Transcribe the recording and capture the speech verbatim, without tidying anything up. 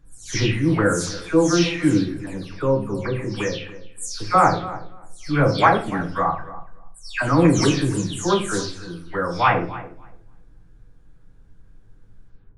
because you wear silver shoes and have killed the wicked witch. Besides, you have white in your frock, and only witches and sorceresses wear white.